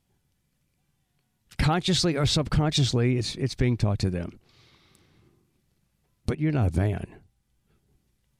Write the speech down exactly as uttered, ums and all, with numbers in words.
Consciously or subconsciously, it's it's being taught to them. But you're not a van.